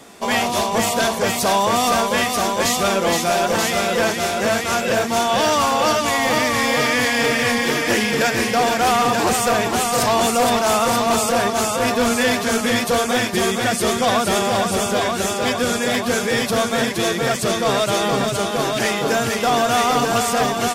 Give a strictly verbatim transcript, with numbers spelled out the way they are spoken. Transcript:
استخصامي اشفر غرية الامامي دیدن دارم حسین سالارم حسین میدونی که بی تو من بی کس و کارم حسین میدونی که بی تو من بی کس و کارم دیدن دارم حسین